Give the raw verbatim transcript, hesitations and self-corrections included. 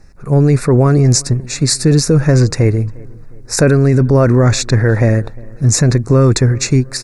but only for one instant she stood as though hesitating. Suddenly the blood rushed to her head and sent a glow to her cheeks.